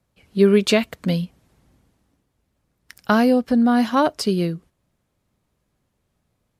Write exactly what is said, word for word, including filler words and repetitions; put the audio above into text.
You reject me. I open my heart to you.